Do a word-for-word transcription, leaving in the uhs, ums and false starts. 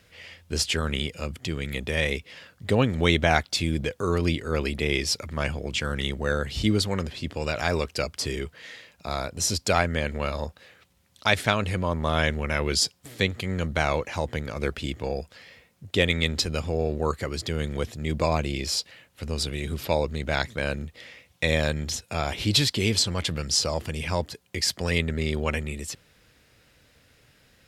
this journey of doing a day, going way back to the early, early days of my whole journey, where he was one of the people that I looked up to. Uh, this is Dai Manuel. I found him online when I was thinking about helping other people, getting into the whole work I was doing with New Bodies, for those of you who followed me back then. And uh, he just gave so much of himself, and he helped explain to me what I needed to